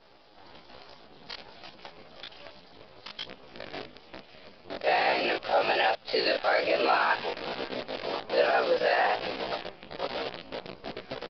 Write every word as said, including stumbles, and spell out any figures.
Okay, I'm coming up to the parking lot that I was at.